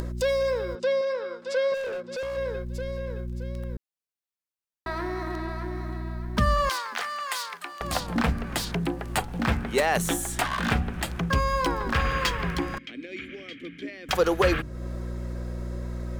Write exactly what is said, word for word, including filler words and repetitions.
Yes. I know you weren't prepared for the way we